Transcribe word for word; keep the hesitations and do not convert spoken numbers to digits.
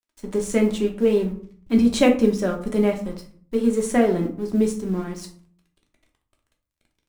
said the sentry Gleam, and he checked himself with an effort, for his assailant was Mister Morris.